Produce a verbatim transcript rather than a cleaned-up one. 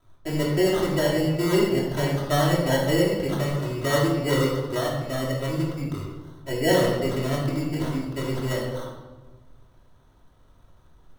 المنطقة التاريخية يتخلق كافية في خلق الإنسان بجانب الاختلاف في هذا المنطقة. اليوم تجمعات في التلفزيون.